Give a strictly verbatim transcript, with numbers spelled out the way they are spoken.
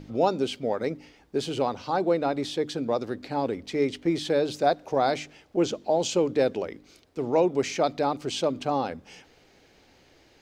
one this morning. This is on Highway ninety-six in Rutherford County. T H P says that crash was also deadly. The road was shut down for some time.